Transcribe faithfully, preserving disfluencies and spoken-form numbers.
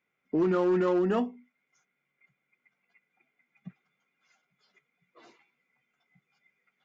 uno, uno, uno.